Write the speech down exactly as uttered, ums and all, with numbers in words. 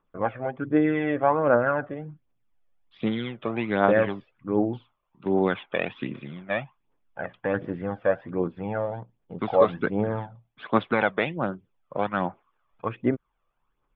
Eu gosto muito de Valorant, Sim, tô ligado. Jogo C S G O, boas PSzinho, né? FPSzinho, CSGOzinho, um Tu se considera, CODzinho. se considera bem, mano? Ou não? Gosto de